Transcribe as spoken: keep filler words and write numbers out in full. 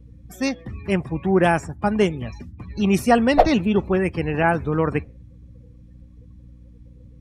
en futuras pandemias. Inicialmente, el virus puede generar dolor de